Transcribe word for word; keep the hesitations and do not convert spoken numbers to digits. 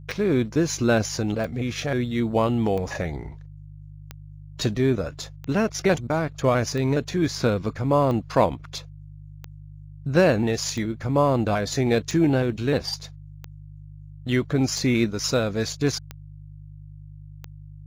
conclude this lesson, let me show you one more thing. To do that, let's get back to icing a two server command prompt. Then issue command icing a two node list. You can see the service disk